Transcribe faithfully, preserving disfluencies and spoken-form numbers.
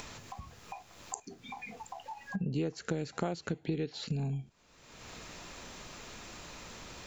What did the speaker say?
детская сказка перед сном